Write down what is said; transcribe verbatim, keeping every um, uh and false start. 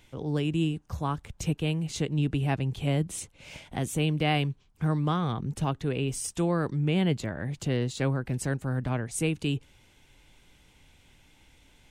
Lady clock ticking. Shouldn't you be having kids? That same day, her mom talked to a store manager to show her concern for her daughter's safety.